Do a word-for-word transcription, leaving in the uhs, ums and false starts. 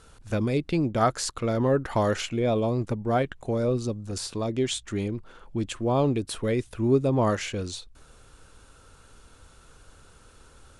The mating ducks clamored harshly along the bright coils of the sluggish stream which wound its way through the marshes.